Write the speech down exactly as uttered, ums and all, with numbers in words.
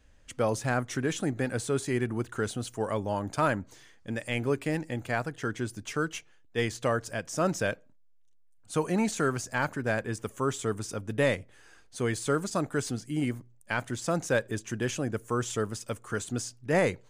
Bells have traditionally been associated with Christmas for a long time. In the Anglican and Catholic churches, the church day starts at sunset, so any service after that is the first service of the day. So a service on Christmas Eve after sunset is traditionally the first service of Christmas Day.